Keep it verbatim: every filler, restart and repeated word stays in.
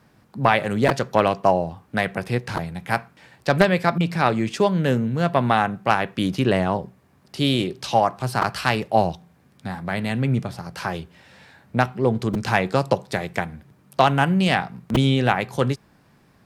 ใบอนุญาตจากกลต.ในประเทศไทยนะครับจำได้ไหมครับมีข่าวอยู่ช่วงหนึ่งเมื่อประมาณปลายปีที่แล้วที่ถอดภาษาไทยออกนะ Binance ไม่มีภาษาไทยนักลงทุนไทยก็ตกใจกันตอนนั้นเนี่ยมีหลายคนที่